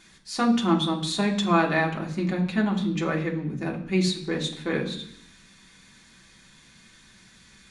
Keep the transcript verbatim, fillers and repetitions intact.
Sometimes I'm so tired out I think I cannot enjoy heaven without a piece of rest first.